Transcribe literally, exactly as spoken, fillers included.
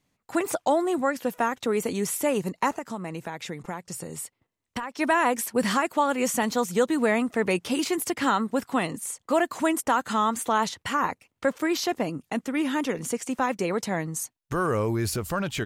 Quince only works with factories that use safe and ethical manufacturing practices. Pack your bags with high-quality essentials you'll be wearing for vacations to come with Quince. Go to quince.com slash pack for free shipping and three sixty-five day returns. Burrow is a furniture